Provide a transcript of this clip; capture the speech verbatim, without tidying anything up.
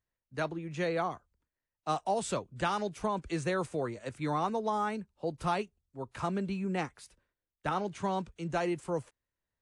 W J R. Uh, also, Donald Trump is there for you. If you're on the line, hold tight. We're coming to you next. Donald Trump indicted for a